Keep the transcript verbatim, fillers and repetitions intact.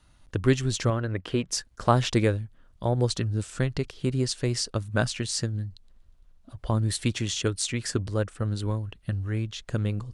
The bridge was drawn and the gates clashed together, almost into the frantic, hideous face of Master Simon, upon whose features showed streaks of blood from his wound and rage commingled.